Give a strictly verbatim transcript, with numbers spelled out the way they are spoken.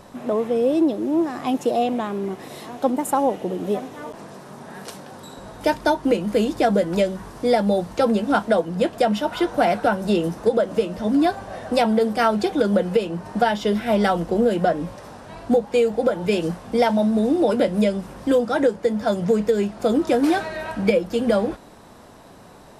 Đối với những anh chị em làm công tác xã hội của bệnh viện, cắt tóc miễn phí cho bệnh nhân là một trong những hoạt động giúp chăm sóc sức khỏe toàn diện của Bệnh viện Thống Nhất, nhằm nâng cao chất lượng bệnh viện và sự hài lòng của người bệnh. Mục tiêu của bệnh viện là mong muốn mỗi bệnh nhân luôn có được tinh thần vui tươi, phấn chấn nhất để chiến đấu.